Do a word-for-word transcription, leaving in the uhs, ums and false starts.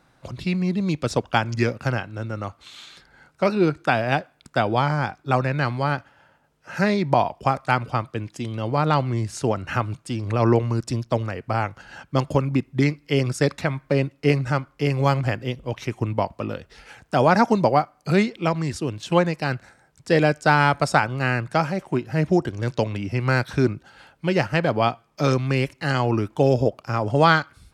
คนที่ไม่ได้มีประสบการณ์เยอะขนาดนั้นนะเนาะก็คือแต่แต่ว่าเราแนะนำว่าให้บอกตามความเป็นจริงนะว่าเรามีส่วนทำจริงเราลงมือจริงตรงไหนบ้างบางคนบิดดิ้งเองเซตแคมเปญเองทำเองวางแผนเองโอเคคุณบอกไปเลยแต่ว่าถ้าคุณบอกว่าเฮ้ยเรามีส่วนช่วยในการเจรจาประสานงานก็ให้คุยให้พูดถึงเรื่องตรงนี้ให้มากขึ้นไม่อยากให้แบบว่าเออ make out หรือโกหกเอาเพราะว่า